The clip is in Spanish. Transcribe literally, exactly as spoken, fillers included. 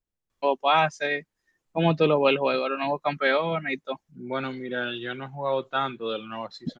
o pase. ¿Cómo tú lo ves el juego? Los nuevos campeones y todo. Bueno, mira, yo no he jugado tanto del nuevo Season